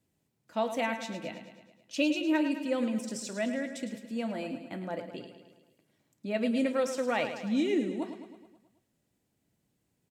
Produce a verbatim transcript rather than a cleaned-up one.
Call to action again. Changing how you feel means to surrender to the feeling and let it be. You have a universal right. You